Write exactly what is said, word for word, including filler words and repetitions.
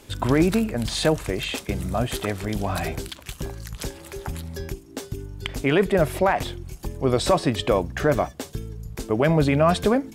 It's greedy and selfish in most every way. He lived in a flat with a sausage dog, Trevor. But when was he nice to him?